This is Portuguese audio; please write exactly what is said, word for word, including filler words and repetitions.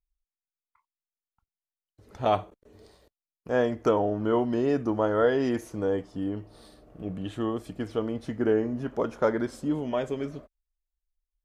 Tá. É, então, o meu medo maior é esse, né? Que o bicho fica extremamente grande, pode ficar agressivo, mas ao mesmo